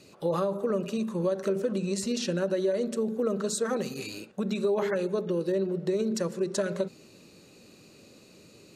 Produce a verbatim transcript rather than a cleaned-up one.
oo ahaa kulankii koowaad kalfadhigiisii shanaad ayaa intuu kulanka soconayay guddiga waxa ay uga doodeen mudaynta furitaanka